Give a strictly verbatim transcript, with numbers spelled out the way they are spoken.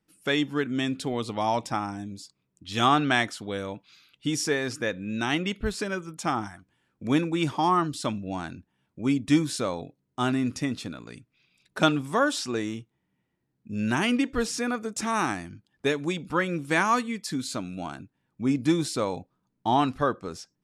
favorite mentors of all times, John Maxwell. He says that ninety percent of the time when we harm someone, we do so unintentionally. Conversely, ninety percent of the time that we bring value to someone, we do so on purpose,